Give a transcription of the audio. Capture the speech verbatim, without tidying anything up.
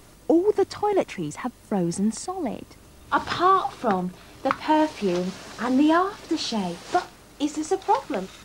All the toiletries have frozen solid. Apart from the perfume and the aftershave. But is this a problem?